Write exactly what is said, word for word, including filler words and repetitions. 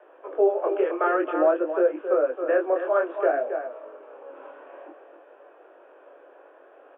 I'm getting married July the thirty-first. There's my time scale.